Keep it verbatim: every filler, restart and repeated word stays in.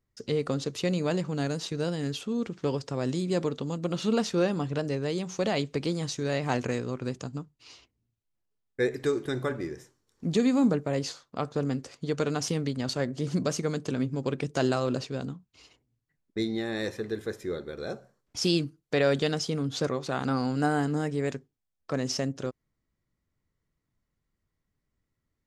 Eh, Concepción igual es una gran ciudad en el sur, luego está Valdivia, Puerto Montt, bueno, son las ciudades más grandes, de ahí en fuera hay pequeñas ciudades alrededor de estas, ¿no? Eh, ¿Tú, tú en cuál vives? Yo vivo en Valparaíso actualmente, yo pero nací en Viña, o sea, que básicamente lo mismo porque está al lado de la ciudad, ¿no? Viña es el del festival, ¿verdad? Sí, pero yo nací en un cerro, o sea, no, nada, nada que ver con el centro.